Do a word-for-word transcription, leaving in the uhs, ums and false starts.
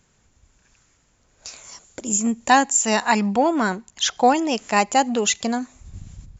презентация альбома школьный катя адушкина